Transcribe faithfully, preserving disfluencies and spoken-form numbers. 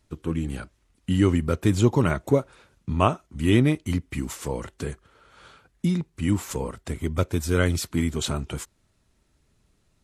Sottolinea: io vi battezzo con acqua, ma viene il più forte. Il più forte che battezzerà in Spirito Santo e